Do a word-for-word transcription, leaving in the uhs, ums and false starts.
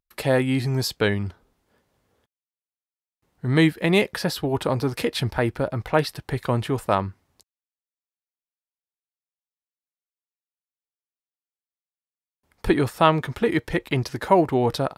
care using the spoon. Remove any excess water onto the kitchen paper and place the pick onto your thumb. Put your thumb completely pick into the cold water